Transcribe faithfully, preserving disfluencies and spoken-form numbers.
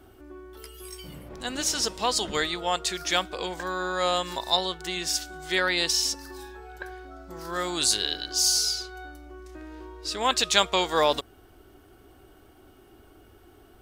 And this is a puzzle where you want to jump over um, all of these various roses. So you want to jump over all the